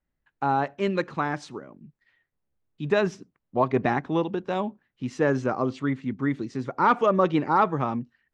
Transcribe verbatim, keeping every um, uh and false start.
uh, in the classroom. He does walk it back a little bit, though. He says, uh, I'll just read for you briefly. He says, Avraham Magin Avraham,